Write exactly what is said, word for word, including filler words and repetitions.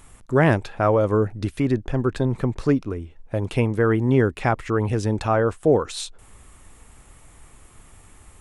Grant, however, defeated Pemberton completely and came very near capturing his entire force.